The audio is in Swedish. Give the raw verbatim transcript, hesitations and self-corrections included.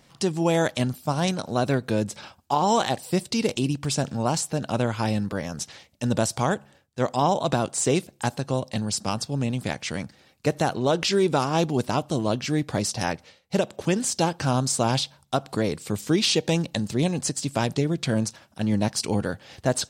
activewear and fine leather goods, all at fifty to eighty percent less than other high-end brands. And the best part? They're all about safe, ethical, and responsible manufacturing. Get that luxury vibe without the luxury price tag. Hit up quince.com slash upgrade for free shipping and three sixty-five day returns on your next order. That's